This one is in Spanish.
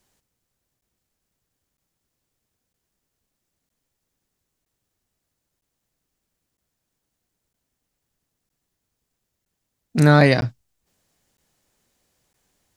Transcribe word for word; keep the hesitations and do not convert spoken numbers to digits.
No, ya.